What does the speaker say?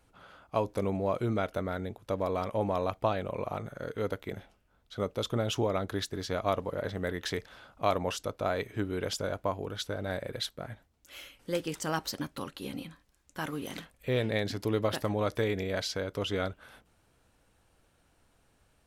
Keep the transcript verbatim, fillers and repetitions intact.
auttanut mua ymmärtämään niin kuin tavallaan omalla painollaan jotakin, sanottaisiko näin suoraan kristillisiä arvoja, esimerkiksi armosta tai hyvyydestä ja pahuudesta ja näin edespäin. Leikitkö sä lapsena Tolkienin tarujen? En, en. Se tuli vasta mulla teini-iässä ja tosiaan